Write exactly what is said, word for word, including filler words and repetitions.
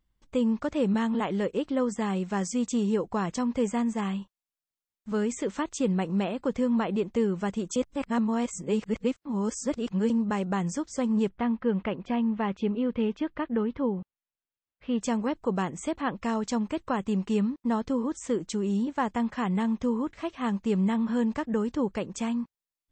Tinh có thể mang lại lợi ích lâu dài và duy trì hiệu quả trong thời gian dài. Với sự phát triển mạnh mẽ của thương mại điện tử và thị trường rất ít người bài bản giúp doanh nghiệp tăng cường cạnh tranh và chiếm ưu thế trước các đối thủ. Khi trang web của bạn xếp hạng cao trong kết quả tìm kiếm, nó thu hút sự chú ý và tăng khả năng thu hút khách hàng tiềm năng hơn các đối thủ cạnh tranh.